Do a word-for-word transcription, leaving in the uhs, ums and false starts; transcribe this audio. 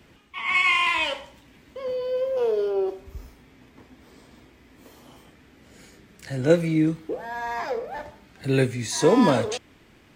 I love you. I love you so much.